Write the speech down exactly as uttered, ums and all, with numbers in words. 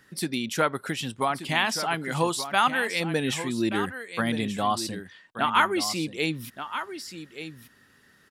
To the Tribe of Christians broadcast, I'm your host, founder, and ministry leader, Brandon Dawson. Now, I received a now I received a